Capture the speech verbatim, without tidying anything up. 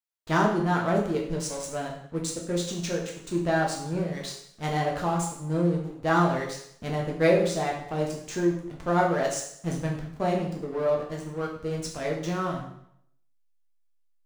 God did not write the epistles then, which the Christian church for two thousand years, and at a cost of millions of dollars, and at the greater sacrifice of truth and progress, has been proclaiming to the world as the work of the inspired John.